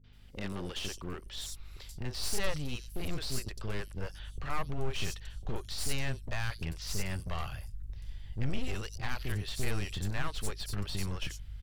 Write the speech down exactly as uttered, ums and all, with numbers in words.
and militia groups. Instead, he famously declared that the Proud Boys should, quote, stand back and stand by. Immediately after his failure to denounce white supremacy and militia